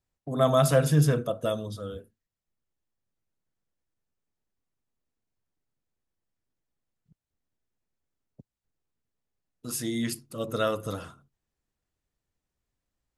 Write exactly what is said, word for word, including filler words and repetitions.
Una más a ver si empatamos, a ver. Sí, otra, otra.